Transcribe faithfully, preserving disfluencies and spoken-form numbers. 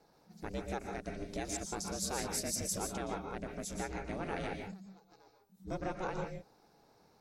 Karena demikian setelah selesai sesi soal jawab pada persidangan Dewan Rakyat, beberapa ahli